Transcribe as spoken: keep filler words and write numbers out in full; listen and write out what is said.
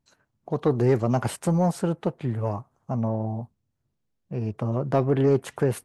ことで言えば、なんか質問するときは、あの、えっと、ダブリューエイチ クエス